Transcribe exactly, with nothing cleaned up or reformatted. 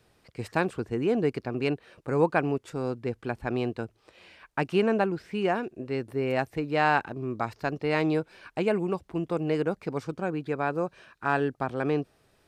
que están sucediendo y que también provocan muchos desplazamientos. Aquí en Andalucía, desde hace ya bastante años, hay algunos puntos negros que vosotros habéis llevado al Parlamento.